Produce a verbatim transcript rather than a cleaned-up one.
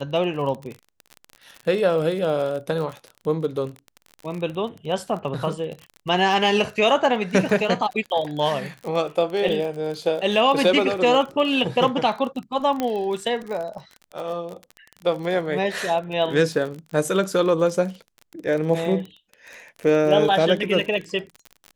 الدوري الاوروبي. هي هي تاني واحده ويمبلدون. ويمبلدون يا اسطى انت بتهزر. ما انا انا الاختيارات انا مديك اختيارات عبيطه والله. ما طبيعي يعني مش اللي هو مش هيبقى مديك دوري اختيارات كل الاختيارات بتاع كرة القدم وسايب. اه طب مية مية. ماشي يا عم يلا. ماشي يا عم، هسألك سؤال والله سهل يعني المفروض. يلا فتعالى عشان انا كده كده كده كسبت.